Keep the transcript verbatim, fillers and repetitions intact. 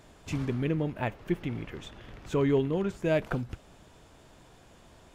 reaching the minimum at fifty meters. So you'll notice that comp